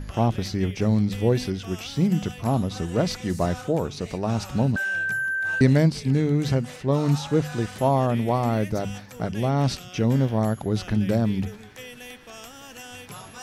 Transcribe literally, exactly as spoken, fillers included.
prophecy of Joan's voices which seemed to promise a rescue by force at the last moment. The immense news had flown swiftly far and wide that at last Joan of Arc was condemned.